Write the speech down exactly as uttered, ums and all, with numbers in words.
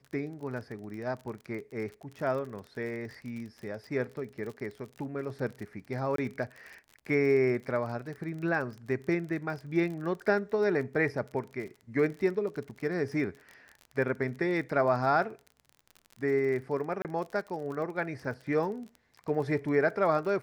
tengo la seguridad porque he escuchado, no sé si sea cierto y quiero que eso tú me lo certifiques ahorita, que trabajar de freelance depende más bien no tanto de la empresa, porque yo entiendo lo que tú quieres decir. De repente trabajar de forma remota con una organización como si estuviera trabajando de